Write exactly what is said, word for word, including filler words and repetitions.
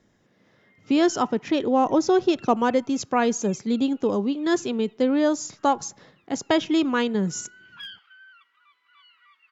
fears of a trade war also hit commodities prices leading to a weakness in materials stocks especially miners